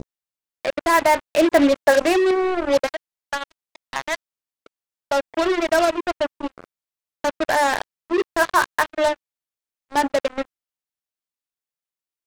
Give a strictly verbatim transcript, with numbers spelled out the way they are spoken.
البتاع ده انت بنستخدمه وده فكل دواء ليه تفاصيل، فتبقى دي بصراحة أحلى مادة بالنسبة